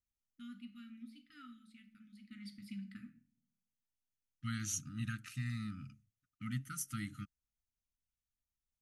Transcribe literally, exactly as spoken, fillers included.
¿Todo tipo de música o cierta música en específica? Pues mira que ahorita estoy con